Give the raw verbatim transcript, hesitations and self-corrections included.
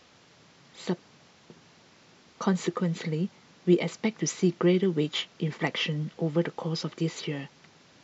consequently we expect to see greater wage inflation over the course of this year